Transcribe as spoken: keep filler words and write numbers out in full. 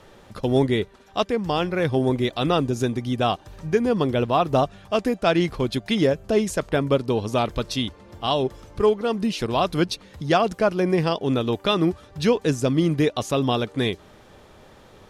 ਖੋਵੋਗੇ ਅਤੇ ਮਾਣ ਰਹੇ ਹੋਵੋਗੇ ਆਨੰਦ ਜ਼ਿੰਦਗੀ ਦਾ। ਦਿਨ ਮੰਗਲਵਾਰ ਦਾ ਅਤੇ ਤਾਰੀਖ ਹੋ ਚੁੱਕੀ ਹੈ ਤੇਈ ਸਤੰਬਰ ਦੋ ਹਜ਼ਾਰ ਪੱਚੀ। ਆਓ ਪ੍ਰੋਗਰਾਮ ਦੀ ਸ਼ੁਰੂਆਤ ਵਿੱਚ ਯਾਦ ਕਰ ਲੈਂਦੇ ਹਾਂ ਉਹਨਾਂ ਲੋਕਾਂ ਨੂੰ ਜੋ ਇਸ ਜ਼ਮੀਨ ਦੇ ਅਸਲ ਮਾਲਕ ਨੇ।